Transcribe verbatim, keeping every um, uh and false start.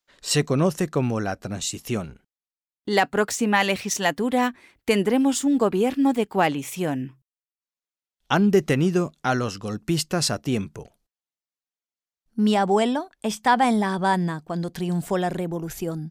Se conoce como la transición. La próxima legislatura tendremos un gobierno de coalición. Han detenido a los golpistas a tiempo. Mi abuelo estaba en La Habana cuando triunfó la revolución.